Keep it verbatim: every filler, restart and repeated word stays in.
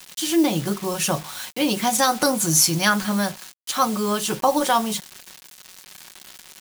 这是哪个歌手？因为你看像邓紫棋那样，他们唱歌是包括赵蜜